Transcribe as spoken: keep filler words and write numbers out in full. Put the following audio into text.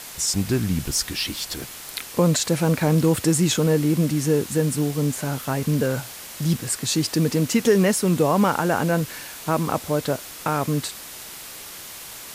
passende Liebesgeschichte. Und Stefan Keim durfte sie schon erleben, diese sensorenzerreibende Liebesgeschichte mit dem Titel Nessun Dorma. Alle anderen haben ab heute Abend